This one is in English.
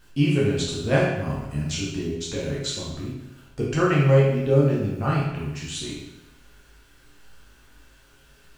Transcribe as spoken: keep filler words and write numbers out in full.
Even as to that, Mum, answered the ecstatic Slumpy. The turning might be done in the night, don't you see?